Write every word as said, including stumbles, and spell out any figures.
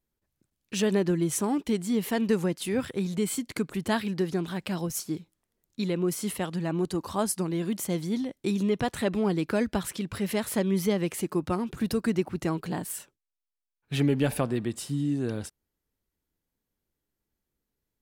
Jeune adolescent, Teddy est fan de voitures et il décide que plus tard il deviendra carrossier. Il aime aussi faire de la motocross dans les rues de sa ville et il n'est pas très bon à l'école parce qu'il préfère s'amuser avec ses copains plutôt que d'écouter en classe. J'aimais bien faire des bêtises.